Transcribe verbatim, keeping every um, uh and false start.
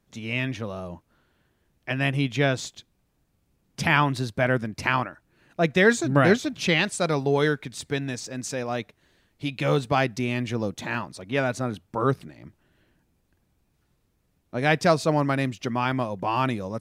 D'Angelo, and then he just Towns is better than Towner. Like there's a right. there's a chance that a lawyer could spin this and say like he goes by D'Angelo Towns. Like yeah, that's not his birth name. Like I tell someone my name's Jemima O'Boniel.